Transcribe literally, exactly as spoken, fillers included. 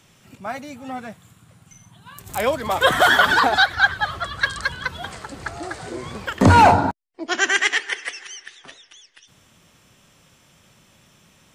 买你滚下去！哎呦我的妈！